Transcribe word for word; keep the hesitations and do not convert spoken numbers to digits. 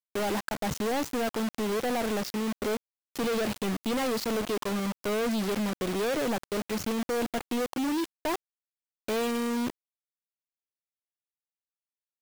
todas las capacidades se va a construir a la relación entre Chile y Argentina, y eso es lo que comentó Guillermo Tellier, el actual presidente del Partido Comunista, en